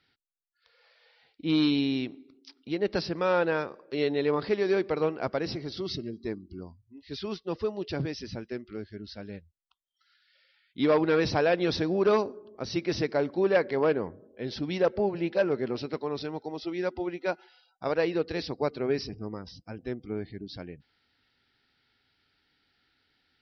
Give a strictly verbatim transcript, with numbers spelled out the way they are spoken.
Y, y en esta semana, en el Evangelio de hoy, perdón, aparece Jesús en el templo. Jesús no fue muchas veces al templo de Jerusalén. Iba una vez al año seguro, así que se calcula que, bueno, en su vida pública, lo que nosotros conocemos como su vida pública, habrá ido tres o cuatro veces nomás al templo de Jerusalén.